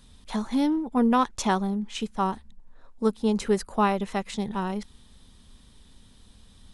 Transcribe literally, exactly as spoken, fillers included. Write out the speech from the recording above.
Tell him or not tell him, she thought, looking into his quiet, affectionate eyes.